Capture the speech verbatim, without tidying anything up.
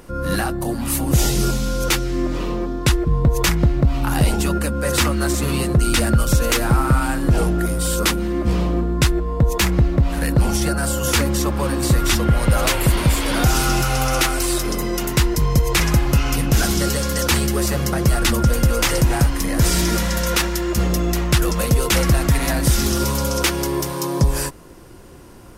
La confusión ha hecho que personas de hoy en día no sean lo que son. Renuncian a su sexo por el sexo, moda o frustración. Y el plan del enemigo es empañar lo bello de la creación. Lo bello de la creación.